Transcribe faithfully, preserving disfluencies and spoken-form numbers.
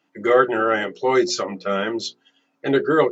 a gardener I employed sometimes, and a girl